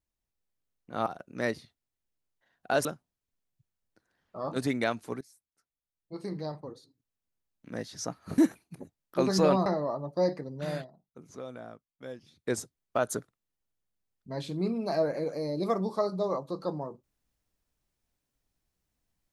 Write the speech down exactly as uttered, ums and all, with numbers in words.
اه ماشي. اسئله. اه. نوتنجهام فورست. نوتنجهام فورست. ماشي صح. نوتنجهام، خلصان. انا فاكر انها. خلصان يا عم ماشي اسم. واحد صفر. ماشي. مين آه، آه، آه، ليفربول خد دوري الابطال كام مره؟